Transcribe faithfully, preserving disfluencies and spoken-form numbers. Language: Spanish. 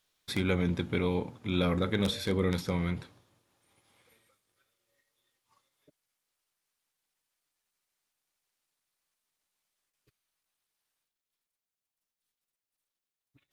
posiblemente, pero la verdad que no estoy seguro en este momento.